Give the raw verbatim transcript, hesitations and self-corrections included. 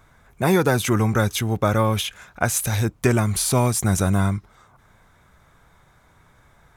نیاد از جلوم رد شو و براش از ته دلم ساز نزنم.